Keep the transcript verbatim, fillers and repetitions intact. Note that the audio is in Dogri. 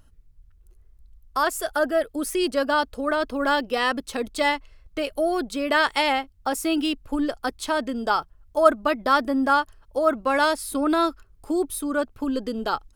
अस अगर उसी जगह थोह्ड़ा थोह्ड़ा गैब छड्ढचै ते ओह् जेह्ड़ा ऐ असेंगी फुल्ल अच्छा दिंदा होर बड्डा दिंदा होर बड़ा सोह्‌ना खूबसूरत फुल्ल दिंदा